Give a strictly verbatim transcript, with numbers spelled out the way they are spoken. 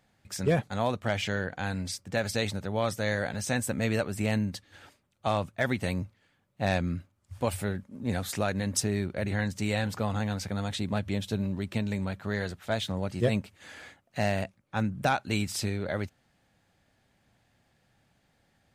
and, yeah. and all the pressure and the devastation that there was there, and a sense that maybe that was the end of everything. Um, but for, you know, sliding into Eddie Hearn's D Ms going, hang on a second, I'm actually might be interested in rekindling my career as a professional. What do you yeah. think? Uh, and that leads to everything.